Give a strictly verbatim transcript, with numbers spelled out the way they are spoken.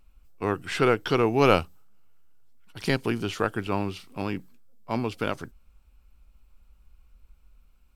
or shoulda, coulda, woulda. I can't believe this record's almost only almost been out for